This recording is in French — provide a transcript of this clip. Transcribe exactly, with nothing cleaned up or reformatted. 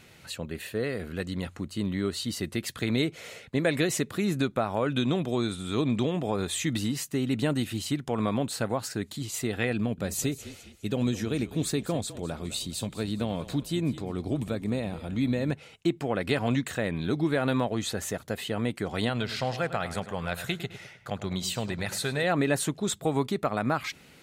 Des faits, Vladimir Poutine lui aussi s'est exprimé, mais malgré ses prises de parole, de nombreuses zones d'ombre subsistent et il est bien difficile pour le moment de savoir ce qui s'est réellement passé et d'en mesurer les conséquences pour la Russie, son président Poutine, pour le groupe Wagner lui-même et pour la guerre en Ukraine. Le gouvernement russe a certes affirmé que rien ne changerait, par exemple en Afrique, quant aux missions des mercenaires, mais la secousse provoquée par la marche